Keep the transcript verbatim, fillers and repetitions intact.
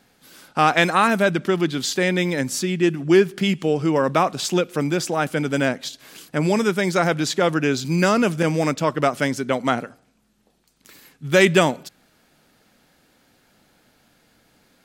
Uh, and I have had the privilege of standing and seated with people who are about to slip from this life into the next. And one of the things I have discovered is none of them want to talk about things that don't matter. They don't.